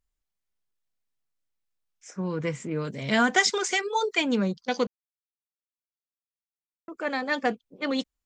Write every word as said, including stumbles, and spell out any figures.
そうですよね。私も専門店には行ったこかな、なんか、でもい